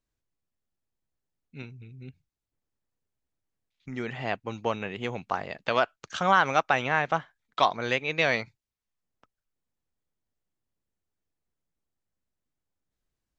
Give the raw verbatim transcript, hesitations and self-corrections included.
อืมอยู่แถบบนๆน่ะที่ผมไปอ่ะแต่ว่าข้างล่างมันก็ไปง่ายปะเกาะมันเล็กนิดเดียวเอง